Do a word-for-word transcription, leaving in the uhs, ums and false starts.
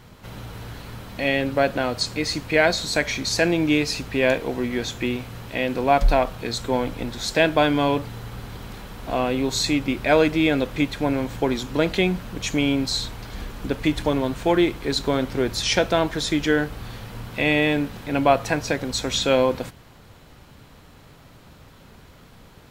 and right now it's A C P I, so it's actually sending the A C P I over U S B, and the laptop is going into standby mode. Uh, you'll see the L E D on the P twenty-one forty is blinking, which means the P twenty-one forty is going through its shutdown procedure, and in about ten seconds or so the